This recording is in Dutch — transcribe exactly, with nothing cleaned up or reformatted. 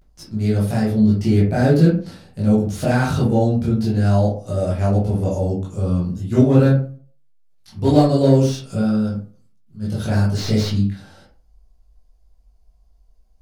Meer dan vijfhonderd therapeuten. En ook op vraaggewoon punt n l uh, helpen we ook uh, jongeren belangeloos uh, met een gratis sessie.